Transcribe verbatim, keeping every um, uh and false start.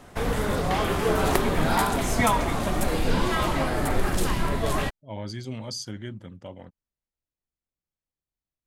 هو زيزو مؤثر جدا طبعا.